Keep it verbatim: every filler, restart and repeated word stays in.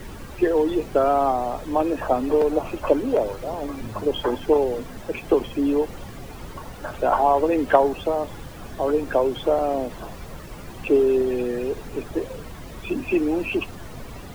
que hoy está manejando la Fiscalía, ¿verdad? Un proceso extorsivo. O sea, abren causas, abren causas que este, sin, sin un